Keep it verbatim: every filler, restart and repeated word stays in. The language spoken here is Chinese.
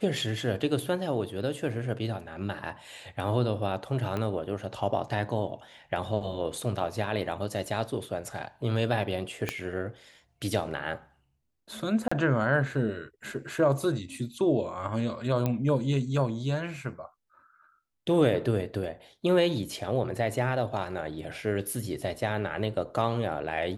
确实是这个酸菜，我觉得确实是比较难买。然后的话，通常呢，我就是淘宝代购，然后送到家里，然后在家做酸菜，因为外边确实比较难。酸菜这玩意儿是是是要自己去做啊，然后要要用要腌要腌是吧？对对对，因为以前我们在家的话呢，也是自己在家拿那个缸呀来